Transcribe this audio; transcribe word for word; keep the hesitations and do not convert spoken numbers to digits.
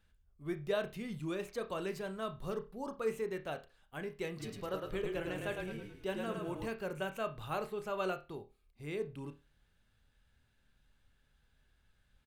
विद्यार्थी यू.एस.च्या कॉलेजांना भरपूर पैसे देतात आणि त्यांची परतफेड करण्यासाठी त्यांना मोठ्या कर्जाचा भार सोसावा लागतो. हे दुर्